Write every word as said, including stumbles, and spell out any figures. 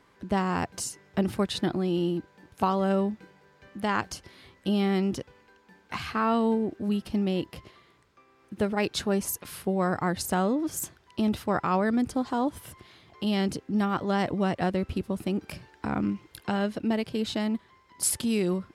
that unfortunately follow that, and how we can make the right choice for ourselves and for our mental health, and not let what other people think um, of medication skew